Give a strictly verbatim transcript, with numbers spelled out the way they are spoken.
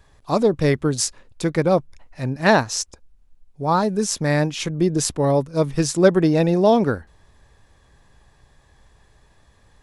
Other papers took it up and asked why this man should be despoiled of his liberty any longer.